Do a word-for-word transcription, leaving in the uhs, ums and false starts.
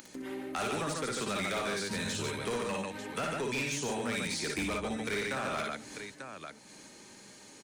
Algunas personalidades en su entorno dan comienzo a una iniciativa concreta a la